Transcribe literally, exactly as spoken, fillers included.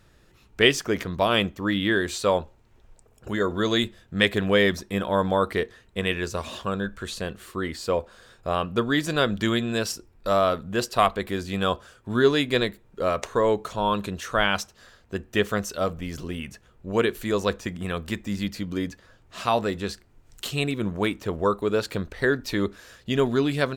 basically combined three years. So we are really making waves in our market, and it is one hundred percent free. So um, the reason I'm doing this uh, this topic is, you know, really going to uh, pro, con, contrast the difference of these leads, what it feels like to, you know, get these YouTube leads, how they just can't even wait to work with us compared to, you know, really having